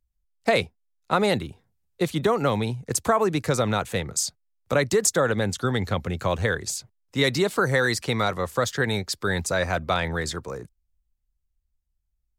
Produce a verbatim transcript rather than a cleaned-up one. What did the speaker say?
Hey, I'm Andy. If you don't know me, it's probably because I'm not famous. But I did start a men's grooming company called Harry's. The idea for Harry's came out of a frustrating experience I had buying razor blades.